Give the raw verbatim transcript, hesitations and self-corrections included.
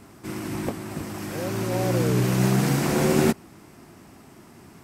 And water.